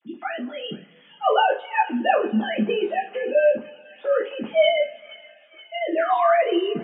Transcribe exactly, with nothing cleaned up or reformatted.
Friendly. Hello, Jeff. That was nine days after the sortie pit. And they're already